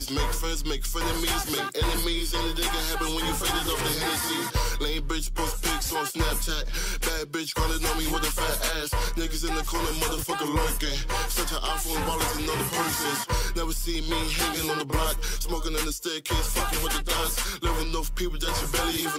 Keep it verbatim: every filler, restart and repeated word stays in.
Make friends, make frenemies, make enemies. And the nigga happen when you faded off the Hennessy. Lame bitch post pics on Snapchat. Bad bitch grinding on me with a fat ass. Niggas in the corner, motherfucker lurking. Such an iPhone wallet and other purses. Never see me hanging on the block, smoking on the staircase, fucking with the dots. Living off people that you barely even